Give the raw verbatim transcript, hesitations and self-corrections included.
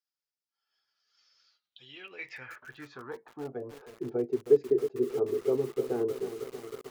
A year later, producer Rick Rubin invited Biscuit to become the drummer for Danzig.